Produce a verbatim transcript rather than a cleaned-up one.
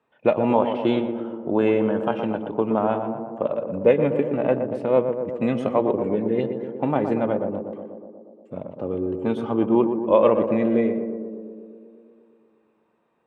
لأ هم وحشين وما ينفعش إنّك تكون معاهم، فدايمًا في خناقات بسبب اتنين صحاب قريبين ليّا هم عايزينّي أبعد عنّهم. ف طَب الاتنين صحابي دول أقرب اتنين ليّا.